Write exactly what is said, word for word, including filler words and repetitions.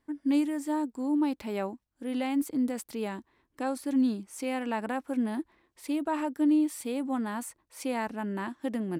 नैरोजा गु मायथाइयाव, रिलायेन्स इन्डास्ट्रीआ गावसोरनि शेयार लाग्राफोरनो से बाहागोनि से ब'नास शेयार रान्ना होदोंमोन।